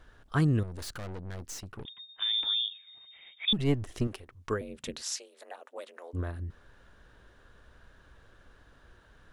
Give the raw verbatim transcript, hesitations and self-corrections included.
I know the Scarlet Knight's secret. You did think it brave to deceive and outwit an old man.